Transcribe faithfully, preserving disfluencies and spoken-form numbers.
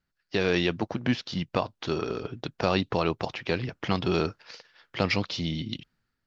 Il y a, il y a beaucoup de bus qui partent de, de Paris pour aller au Portugal. Il y a plein de, plein de gens qui,